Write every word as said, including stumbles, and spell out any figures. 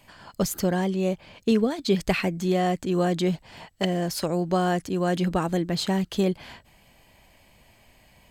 أستراليا يواجه تحديات، يواجه صعوبات، يواجه بعض المشاكل.